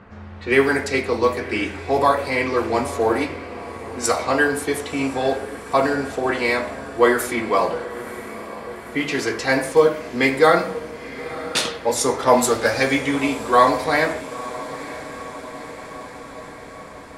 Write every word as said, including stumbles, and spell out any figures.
Today we're going to take a look at the Hobart Handler one forty. This is a one hundred fifteen volt, one hundred forty amp wire feed welder. Features a ten foot MIG gun. Also comes with a heavy duty ground clamp.